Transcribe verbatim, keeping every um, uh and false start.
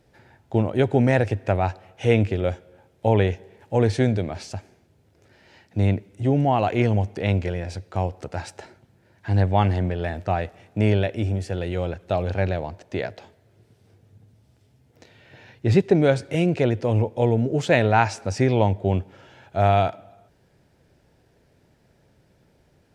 kun joku merkittävä henkilö oli, oli syntymässä, niin Jumala ilmoitti enkeliensä kautta tästä hänen vanhemmilleen tai niille ihmisille, joille tämä oli relevantti tieto. Ja sitten myös enkelit on ollut usein läsnä silloin, kun ää,